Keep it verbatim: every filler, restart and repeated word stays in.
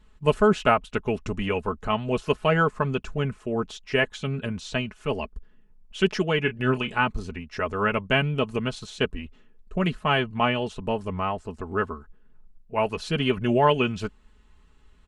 The first obstacle to be overcome was the fire from the twin forts Jackson and Saint Philip, situated nearly opposite each other at a bend of the Mississippi, twenty-five miles above the mouth of the river, while the city of New Orleans